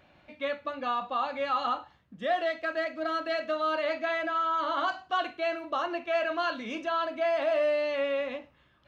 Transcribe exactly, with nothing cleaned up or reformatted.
के पंगा पा गया जेड़े कदे गुरां दे दवारे गए ना तड़के नूं बन के रमाली जान गए।